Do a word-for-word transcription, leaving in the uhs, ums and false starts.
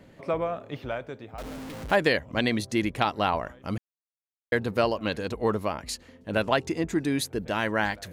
Hi there, my name is Didi Kotlauer. I'm head of development at Ortovox, and I'd like to introduce the Diract